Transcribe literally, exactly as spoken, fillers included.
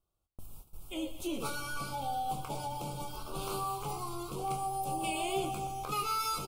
eighteen.